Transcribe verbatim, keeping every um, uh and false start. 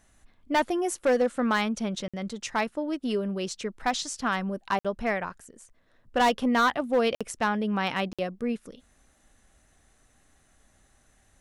Nothing is further from my intention than to trifle with you and waste your precious time with idle paradoxes, but I cannot avoid expounding my idea briefly.